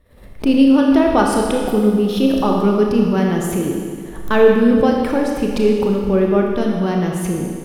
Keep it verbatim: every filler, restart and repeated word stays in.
তিনি ঘণ্টাৰ পাছতো কোনো বিশেষ অগ্ৰগতি হোৱা নাছিল আৰু দুয়োপক্ষৰ স্থিতিৰ কোনো পৰিৱৰ্তন হোৱা নাছিল।